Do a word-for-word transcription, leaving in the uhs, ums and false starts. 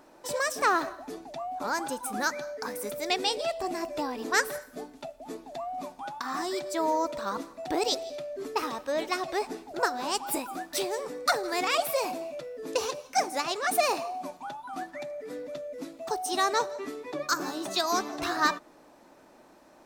しました。本日のおすすめメニューとなっております。愛情たっぷりラブラブ萌えズッキュンオムライスでございます。こちらの愛情たっぷり